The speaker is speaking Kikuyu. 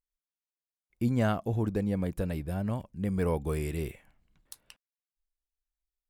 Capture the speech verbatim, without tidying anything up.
inya ũhũrithanie maita na ithano nĩ mĩrongo ĩrĩ.